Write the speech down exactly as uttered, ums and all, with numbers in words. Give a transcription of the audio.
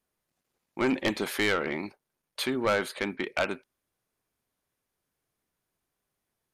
When interfering, two waves can be added